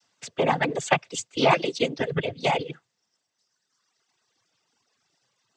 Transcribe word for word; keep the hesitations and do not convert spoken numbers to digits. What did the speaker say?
Esperaba en la sacristía leyendo el breviario.